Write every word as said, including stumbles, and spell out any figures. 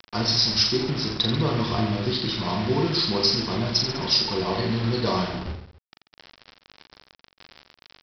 Als es im späten September noch einmal richtig warm wurde, schmolzen die Weihnachtsmänner aus Schokolade in den Regalen.